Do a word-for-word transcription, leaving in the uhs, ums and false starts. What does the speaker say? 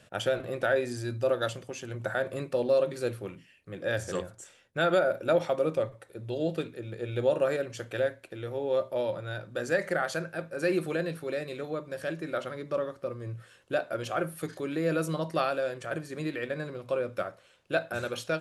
عشان انت عايز الدرجة عشان تخش الامتحان، انت والله راجل زي الفل من الاخر يعني. بالظبط. انما بقى لو حضرتك الضغوط ال- ال- اللي بره هي اللي مشكلاك، اللي هو اه انا بذاكر عشان ابقى زي فلان الفلاني اللي هو ابن خالتي اللي عشان اجيب درجة اكتر منه، لا مش عارف في الكلية لازم أنا اطلع على مش عارف زميلي العلاني اللي من القرية بتاعتي، لا انا بشتغل